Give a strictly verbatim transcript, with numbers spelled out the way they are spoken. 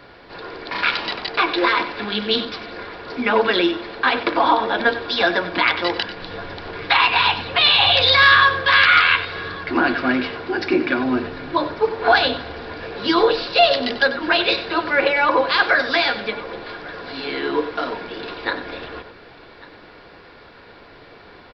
At last we meet. Nobly, I fall on the field of battle. Finish me, Lombax! Come on, Clank. Let's get going. Well, wait. You seem the greatest superhero who ever lived. You owe me something.